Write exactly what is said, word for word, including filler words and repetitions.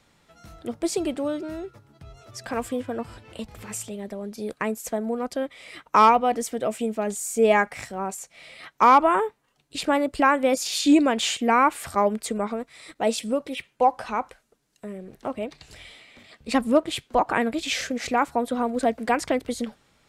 Noch ein bisschen gedulden. Es kann auf jeden Fall noch etwas länger dauern, die ein, zwei Monate. Aber das wird auf jeden Fall sehr krass. Aber ich meine, Plan wäre es, hier mal einen Schlafraum zu machen, weil ich wirklich Bock habe. Ähm, okay. Ich habe wirklich Bock, einen richtig schönen Schlafraum zu haben, wo es halt ein ganz kleines bisschen